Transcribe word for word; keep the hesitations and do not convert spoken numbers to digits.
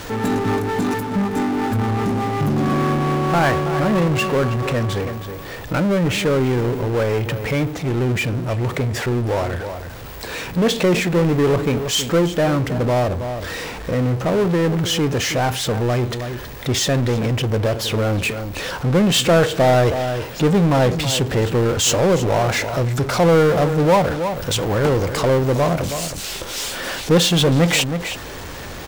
Hi, my name is Gordon Kinsey, and I'm going to show you a way to paint the illusion of looking through water. In this case, you're going to be looking straight down to the bottom, and you'll probably be able to see the shafts of light descending into the depths around you. I'm going to start by giving my piece of paper a solid wash of the color of the water, as it were, or the color of the bottom. This is a mixed